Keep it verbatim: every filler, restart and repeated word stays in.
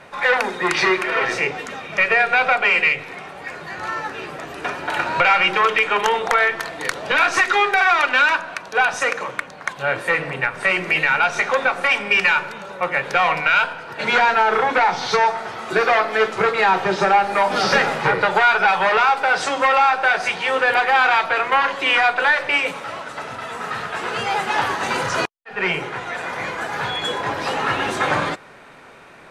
e undici. Sì. Ed è andata bene. Bravi tutti comunque. La seconda donna? La seconda. Eh, femmina, femmina, la seconda femmina. Ok, donna. Viviana Rudasso. Le donne premiate saranno sette. Tanto guarda, volata su volata si chiude la gara per molti atleti.